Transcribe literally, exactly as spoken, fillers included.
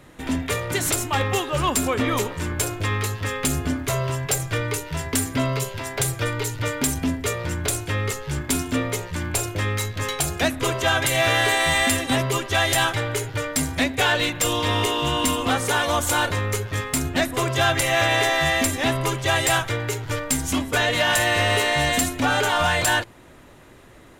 This is my boogaloo for you. Escucha bien, escucha ya, en Cali tú vas a gozar. Escucha bien, escucha ya, su feria es para bailar.